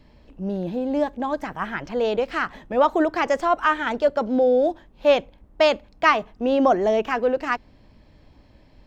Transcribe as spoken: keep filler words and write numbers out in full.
มีให้เลือกนอกจากอาหารทะเลด้วยค่ะไม่ว่าคุณลูกค้าจะชอบอาหารเกี่ยวกับหมูเห็ดเป็ดไก่มีหมดเลยค่ะคุณลูกค้า